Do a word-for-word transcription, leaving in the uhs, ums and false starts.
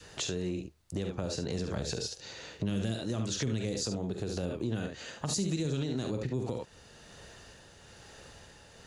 actually the other person is a racist. You know, that I'm discriminating against someone because they're, you know, I've seen videos on the internet where people have got